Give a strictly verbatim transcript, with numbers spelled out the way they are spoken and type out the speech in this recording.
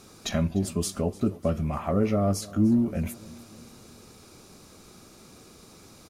Temples were sculpted by the Maharajas, Guru and